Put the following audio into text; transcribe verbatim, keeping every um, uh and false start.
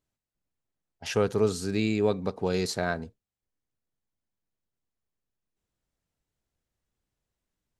شوية رز دي وجبة كويسة يعني.